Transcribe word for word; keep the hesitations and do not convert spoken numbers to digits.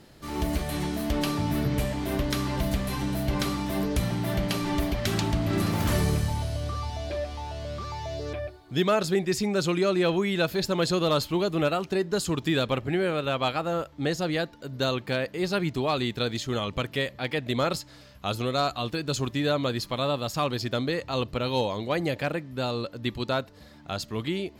Dimarts vint-i-cinc de juliol i avui la Festa Major de l'Espluga donarà el tret de sortida per primera vegada més aviat del que és habitual i tradicional, perquè aquest dimarts es donarà el tret de sortida amb la disparada de salves i també el pregó, enguany a càrrec del diputat espluguí